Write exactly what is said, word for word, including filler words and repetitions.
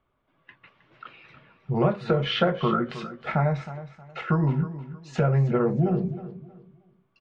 Lots of shepherds passed through selling their wool.